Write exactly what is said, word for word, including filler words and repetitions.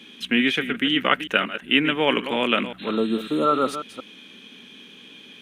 Smyger sig förbi vakten, in i vallokalen och lägger flera röster.